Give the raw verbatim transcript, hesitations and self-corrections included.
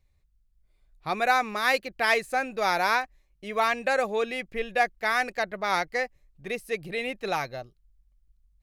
हमरा Mike Tyson द्वारा Evander होलीफील्डक कान कटबाक दृश्य घृणित लागल।